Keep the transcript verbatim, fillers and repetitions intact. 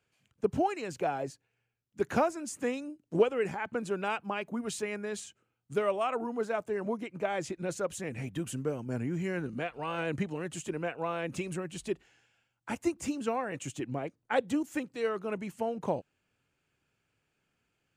The point is, guys, the Cousins thing, whether it happens or not, Mike, we were saying this. There are a lot of rumors out there, and we're getting guys hitting us up saying, hey, Dukes and Bell, man, are you hearing that Matt Ryan, people are interested in Matt Ryan, teams are interested? I think teams are interested, Mike. I do think there are going to be phone calls.